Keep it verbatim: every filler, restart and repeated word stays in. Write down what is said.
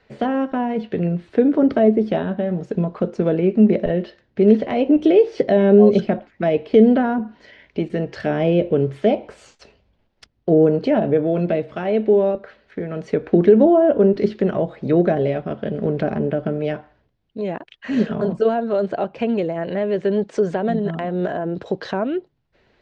Sarah, ich bin fünfunddreißig Jahre, muss immer kurz überlegen, wie alt bin ich eigentlich? Ähm, ich habe zwei Kinder, die sind drei und sechs. Und ja, wir wohnen bei Freiburg, fühlen uns hier pudelwohl und ich bin auch Yogalehrerin unter anderem, ja. Ja, und Genau, so haben wir uns auch kennengelernt, ne? Wir sind zusammen in genau. einem ähm, Programm.